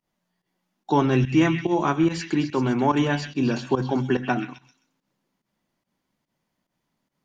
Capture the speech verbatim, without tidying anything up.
Con el tiempo había escrito memorias y las fue completando.